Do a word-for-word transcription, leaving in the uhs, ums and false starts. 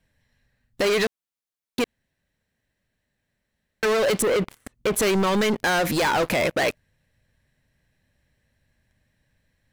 that you're just, it's it's it's a moment of, yeah, okay, like